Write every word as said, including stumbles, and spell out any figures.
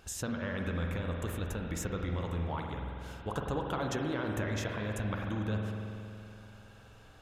السمع عندما كانت طفلة بسبب مرض معين، وقد توقع الجميع أن تعيش حياة محدودة